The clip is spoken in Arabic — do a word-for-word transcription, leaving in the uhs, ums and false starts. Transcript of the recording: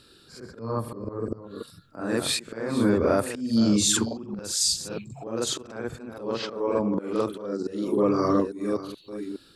فكرة في الحوار ده برضه. أنا نفسي فاهم يبقى في سكوت بس، ولا صوت، عارف أنت، بشر ولا موبايلات ولا زعيق ولا عربيات.